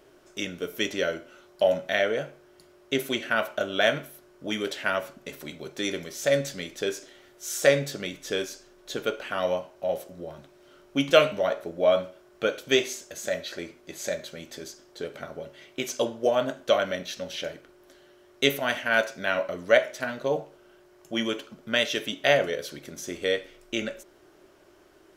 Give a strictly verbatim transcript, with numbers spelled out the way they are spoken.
in the video on area. If we have a length, we would have, if we were dealing with centimetres, centimetres to the power of one. We don't write the one, but this essentially is centimetres to the power of one. It's a one-dimensional shape. If I had now a rectangle, we would measure the area, as we can see here, in